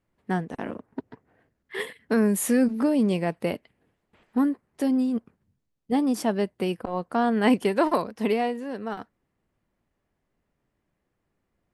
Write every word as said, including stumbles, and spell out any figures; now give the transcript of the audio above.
なんだろう。うん、すっごい苦手。本当に何喋っていいかわかんないけど、とりあえず、まあ、